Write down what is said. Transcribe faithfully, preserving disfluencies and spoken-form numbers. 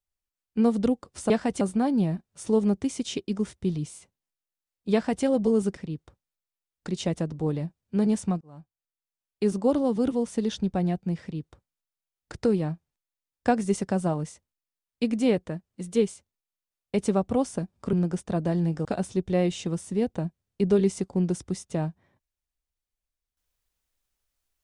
Но вдруг в я хотела знания, словно тысячи игл впились. Я хотела было закхрип, кричать от боли, но не смогла. Из горла вырвался лишь непонятный хрип. Кто я? Как здесь оказалось? И где это, здесь? Эти вопросы, кроме многострадальной иголка ослепляющего света, и доли секунды спустя,